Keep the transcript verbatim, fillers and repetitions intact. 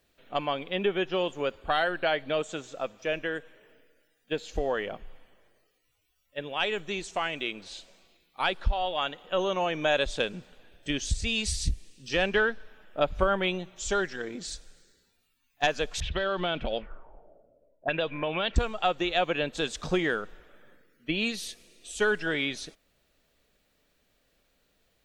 among individuals with prior diagnosis of gender dysphoria. In light of these findings, I call on Illinois medicine to cease gender-affirming surgeries as experimental, and the momentum of the evidence is clear. These surgeries